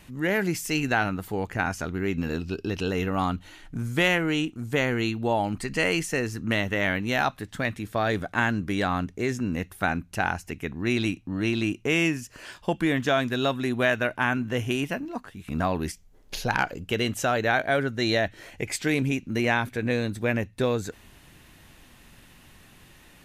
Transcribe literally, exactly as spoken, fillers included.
rarely see that on the forecast. I'll be reading it a little, little later on. Very, very warm today, says Met Éireann. Yeah, up to twenty-five and beyond. Isn't it fantastic? It really, really is. Hope you're enjoying the lovely weather and the heat. And look, you can always get inside out, out of the uh, extreme heat in the afternoons when it does